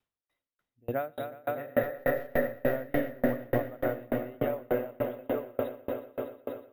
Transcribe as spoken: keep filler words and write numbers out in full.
Beraz,